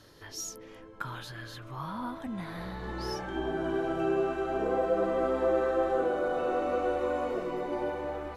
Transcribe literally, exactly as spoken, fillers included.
Coses bones.